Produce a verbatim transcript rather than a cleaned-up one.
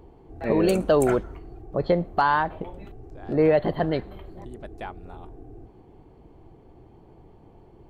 ทูลิ่งตูดโอเชียนปาร์คเรือไททานิกที่ประจำเรา